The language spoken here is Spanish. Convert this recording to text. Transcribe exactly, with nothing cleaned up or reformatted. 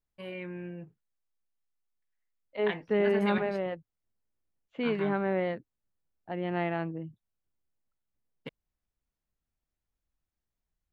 Em, an- Este, no sé si me... déjame ver. Sí, Ajá. déjame ver. Ariana Grande.